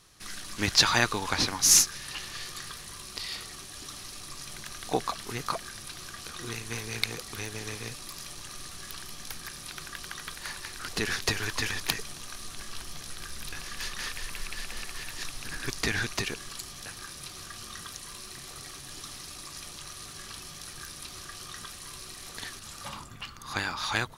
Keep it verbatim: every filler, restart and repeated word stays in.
めっちゃ早く動かしてます。こうか、上か、上上上上上上上上振ってる振ってる振ってる振ってる振ってる振ってる。はや早く